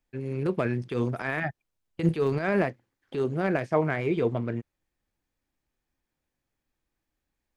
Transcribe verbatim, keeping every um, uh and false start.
Ừm, lúc mà lên trường à, trên trường á là trường á là sau này ví dụ mà mình